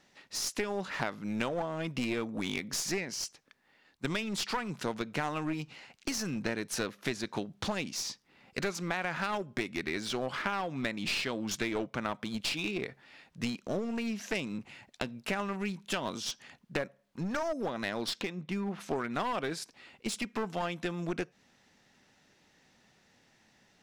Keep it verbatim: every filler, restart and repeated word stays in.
still have no idea we exist. The main strength of a gallery isn't that it's a physical place. It doesn't matter how big it is or how many shows they open up each year. The only thing a gallery does that no one else can do for an artist is to provide them with a